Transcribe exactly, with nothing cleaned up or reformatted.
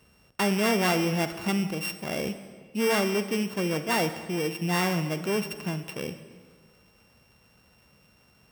I know why you have come this way. You are looking for your wife who is now in the ghost country.